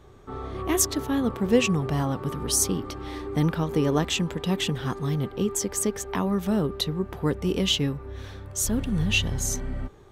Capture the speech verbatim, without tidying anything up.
Ask to file a provisional ballot with a receipt, then call the Election Protection Hotline at eight six six, O U R, VOTE to report the issue. So delicious.